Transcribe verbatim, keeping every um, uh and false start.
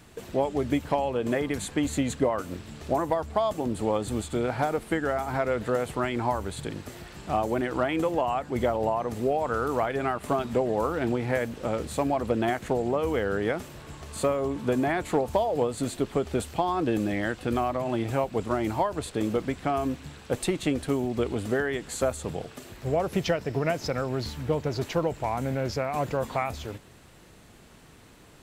what would be called a native species garden. One of our problems was, was to how to figure out how to address rain harvesting. Uh, when it rained a lot, we got a lot of water right in our front door, and we had uh, somewhat of a natural low area. So the natural thought was is to put this pond in there to not only help with rain harvesting, but become a teaching tool that was very accessible. The water feature at the Gwinnett Center was built as a turtle pond and as an outdoor classroom.